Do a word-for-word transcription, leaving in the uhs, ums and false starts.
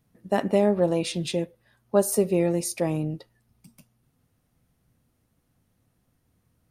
that their relationship was severely strained.